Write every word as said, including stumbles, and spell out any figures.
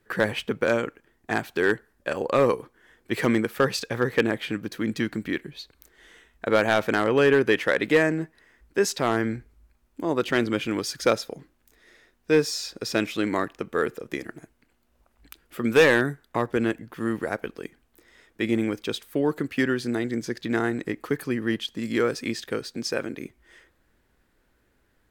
crashed about after L O, becoming the first ever connection between two computers. About half an hour later, they tried again. This time, well, the transmission was successful. This essentially marked the birth of the internet. From there, ARPANET grew rapidly. Beginning with just four computers in nineteen sixty-nine, it quickly reached the U S East Coast in seventy.